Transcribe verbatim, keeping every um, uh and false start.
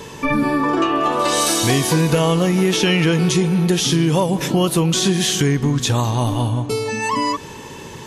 每次到了夜深人静的时候，我总是睡不着。